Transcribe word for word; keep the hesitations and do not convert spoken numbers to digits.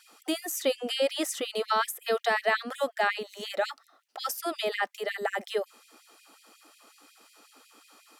एक दिन शृङ्गेरी श्रीनिवास एउटा राम्रो गाई लिएर पशु मेलातिर लाग्यो।